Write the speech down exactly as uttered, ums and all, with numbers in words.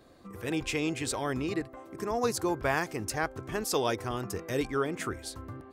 If any changes are needed, you can always go back and tap the pencil icon to edit your entries.